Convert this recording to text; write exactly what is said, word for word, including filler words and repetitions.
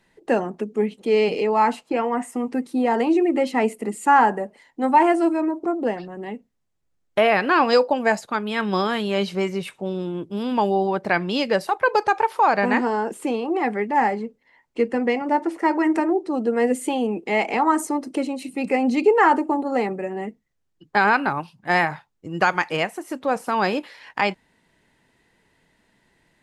Tanto, porque eu acho que é um assunto que, além de me deixar estressada, não vai resolver o meu problema, né? É, não, eu converso com a minha mãe e às vezes com uma ou outra amiga só pra botar pra fora, né? Aham, sim, é verdade. Porque também não dá pra ficar aguentando tudo, mas assim, é, é um assunto que a gente fica indignado quando lembra, né? Ah, não. É, ainda mais essa situação aí, aí